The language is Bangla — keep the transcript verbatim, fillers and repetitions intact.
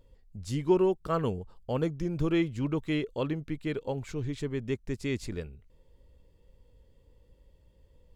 জিগোরো কানো অনেক দিন ধরেই জুডোকে অলিম্পিকের অংশ হিসেবে দেখতে চেয়েছিলেন।